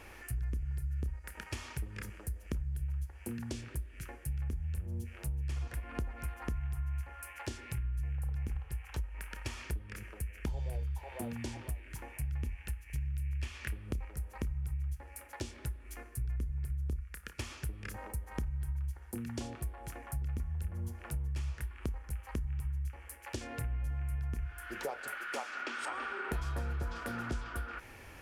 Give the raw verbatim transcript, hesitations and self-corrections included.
You got to, got to.